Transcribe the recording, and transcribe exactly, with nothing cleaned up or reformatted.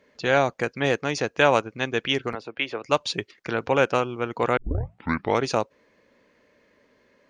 Ja eakad mehed-naised teavad, et nende piirkonnas on piisavalt lapsi, kellel pole talvel korralik või paari saab.